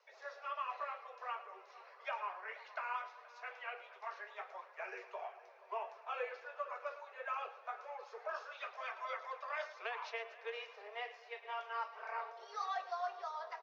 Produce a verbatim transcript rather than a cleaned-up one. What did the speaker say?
Seznam opravdu pravdoucí. Já, Richtář, jsem měl být vařený jako jelito. No, ale jestli to takhle půjde dál, tak budu zmrzlý jako, jako, jako trest. Mlčet, klid, hned zjednám nápravu. Jo, jo, jo, tak